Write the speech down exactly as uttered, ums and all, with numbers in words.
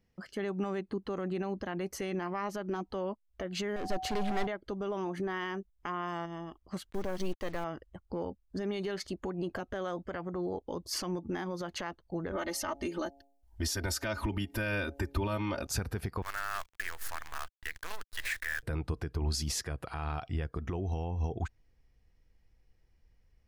chtěli obnovit tuto rodinnou tradici, navázat na to, takže začali hned, jak to bylo možné a hospodaří teda jako zemědělští podnikatele opravdu od samotného začátku devadesátých let. Vy se dneska chlubíte titulem certifikovaná biofarma. Jak bylo těžké tento titul získat a jak dlouho ho už